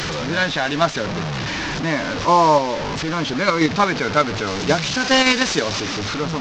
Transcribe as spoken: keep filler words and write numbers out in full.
フィナンシェありますよってね、ああフィナンシェね、食べちゃう食べちゃう、焼きたてですよって言って、フラさん